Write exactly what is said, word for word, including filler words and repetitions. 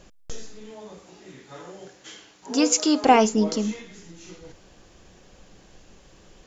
детские праздники